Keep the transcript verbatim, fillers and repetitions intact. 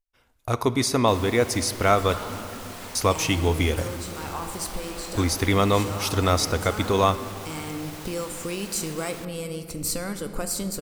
Ako by sa mal veriaci správať slabších vo viere? List Rimanom, štrnásta kapitola,